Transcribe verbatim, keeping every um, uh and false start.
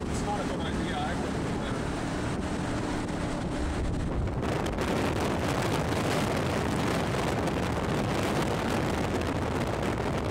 Smart come out the eye.